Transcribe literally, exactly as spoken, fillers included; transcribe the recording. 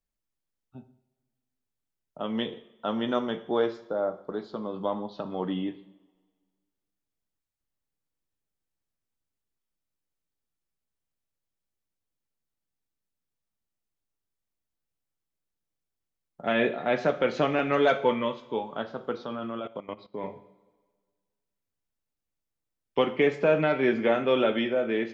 A mí, a mí no me cuesta, por eso nos vamos a morir. A, a esa persona no la conozco, a esa persona no la conozco. ¿Por qué están arriesgando la vida de